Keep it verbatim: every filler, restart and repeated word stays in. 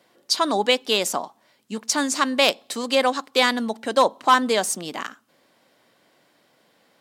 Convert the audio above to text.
천오백 개에서 육천삼백이 개로 확대하는 목표도 포함되었습니다.